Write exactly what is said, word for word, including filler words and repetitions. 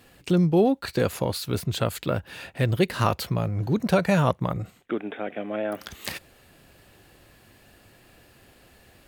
Limburg, der Forstwissenschaftler Henrik Hartmann. Guten Tag, Herr Hartmann. Guten Tag, Herr Mayer.